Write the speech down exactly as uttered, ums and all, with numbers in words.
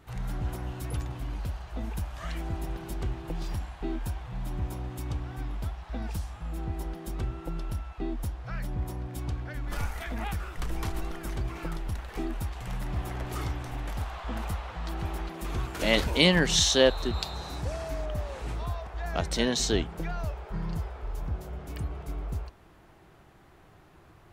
And intercepted by Tennessee.